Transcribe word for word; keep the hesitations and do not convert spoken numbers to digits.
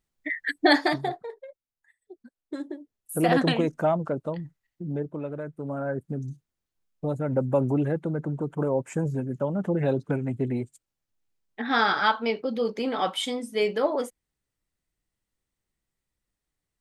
चलो मैं तुमको एक काम करता हूँ, मेरे को लग रहा है तुम्हारा इसमें थोड़ा सा डब्बा गुल है, तो मैं तुमको थोड़े ऑप्शंस दे देता हूँ ना, थोड़ी हेल्प करने के लिए। हाँ, आप मेरे को दो तीन ऑप्शंस दे दो।